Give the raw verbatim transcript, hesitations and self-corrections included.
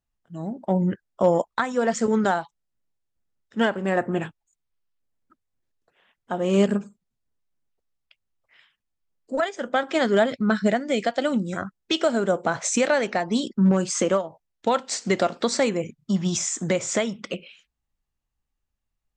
¿no? O, un- o, ay, o la segunda. No, la primera, la primera. A ver, ¿cuál es el parque natural más grande de Cataluña? Picos de Europa, Sierra de Cadí, Moixeró, Ports de Tortosa y, Be- y Bis- Beceite.